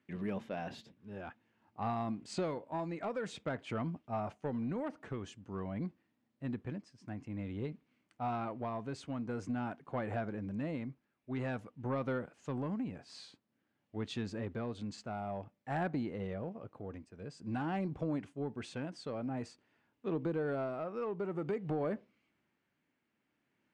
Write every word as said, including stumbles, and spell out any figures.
real fast. Yeah. Um, so on the other spectrum, uh, from North Coast Brewing, independent since nineteen eighty-eight, uh, while this one does not quite have it in the name, we have Brother Thelonious, which is a Belgian-style Abbey Ale, according to this, nine point four percent, so a nice little bit, of, uh, a little bit of a big boy.